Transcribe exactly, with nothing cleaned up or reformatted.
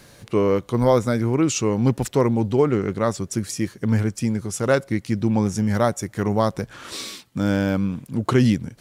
Тобто Коновалець навіть говорив, що ми повторимо долю якраз оцих всіх еміграційних осередків, які думали з еміграції керувати е, Україною.